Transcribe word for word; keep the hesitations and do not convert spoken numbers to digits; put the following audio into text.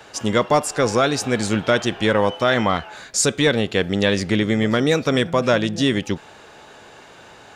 Снегопад сказались на результате первого тайма. Соперники обменялись голевыми моментами, подали девять.